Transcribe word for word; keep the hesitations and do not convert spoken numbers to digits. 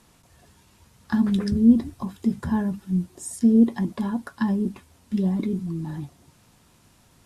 "I'm the leader of the caravan," said a dark-eyed, bearded man.